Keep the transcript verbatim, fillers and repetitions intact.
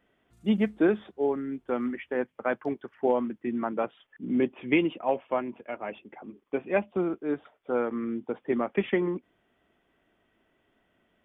Die gibt es und ähm, ich stelle jetzt drei Punkte vor, mit denen man das mit wenig Aufwand erreichen kann. Das erste ist ähm, das Thema Phishing.